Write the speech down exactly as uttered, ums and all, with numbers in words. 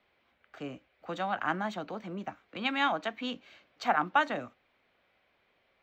그 고정을 안 하셔도 됩니다. 왜냐면 어차피 잘 안 빠져요.